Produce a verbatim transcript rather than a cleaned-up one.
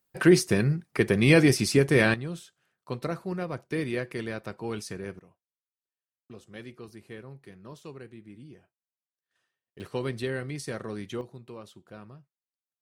Kristen, que tenía diecisiete años, contrajo una bacteria que le atacó el cerebro. Los médicos dijeron que no sobreviviría. El joven Jeremy se arrodilló junto a su cama,